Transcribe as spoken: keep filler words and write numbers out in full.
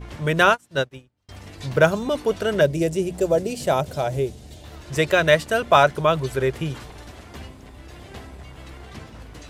मिनास नदी ब्रह्मपुत्र नदीअ जी हिक वॾी शाख़ आहे, जेका नेशनल पार्क मां गुज़िरे थी।